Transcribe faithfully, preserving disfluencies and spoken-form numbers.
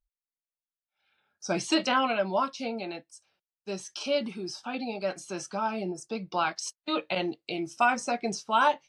So I sit down and I'm watching, and it's this kid who's fighting against this guy in this big black suit, and in five seconds flat,